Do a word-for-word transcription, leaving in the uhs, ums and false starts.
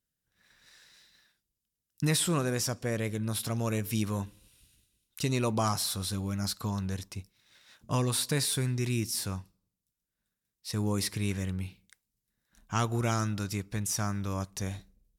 Nessuno deve sapere che il nostro amore è vivo. Tienilo basso se vuoi nasconderti. Ho lo stesso indirizzo se vuoi scrivermi, augurandoti e pensando a te.